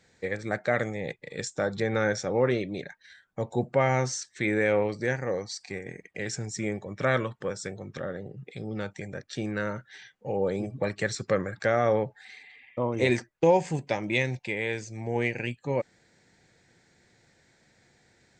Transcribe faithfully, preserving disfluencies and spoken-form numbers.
es la carne, está llena de sabor y mira, ocupas fideos de arroz que es sencillo encontrarlos, puedes encontrar en, en una tienda china o en Ujú. cualquier supermercado. Oh, ya. El tofu también, que es muy rico.